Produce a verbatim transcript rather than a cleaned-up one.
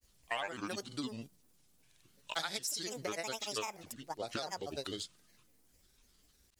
I don't know what to do. I hate seeing that I can't have to be black out because